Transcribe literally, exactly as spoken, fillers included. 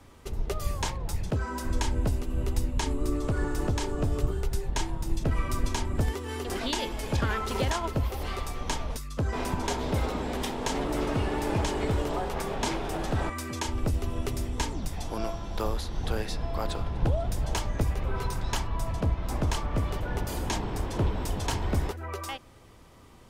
Dos, tres, cuatro.